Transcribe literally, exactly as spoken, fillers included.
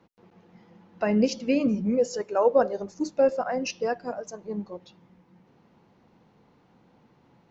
Bei nicht wenigen ist der Glaube an ihren Fußballverein stärker als an ihren Gott.